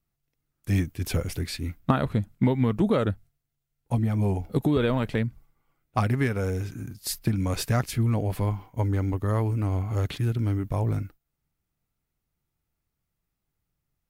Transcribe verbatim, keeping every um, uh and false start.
Det, det tør jeg slet ikke sige. Nej, okay. Må, må du gøre det? Om jeg må... Og gå ud og lave en reklame? Nej, det vil jeg da stille mig stærkt tvivl over for, om jeg må gøre, uden at have klidret det med mit bagland.